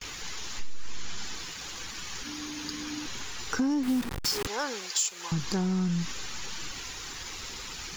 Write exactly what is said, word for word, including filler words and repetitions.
Кавер, стиральный чемодан.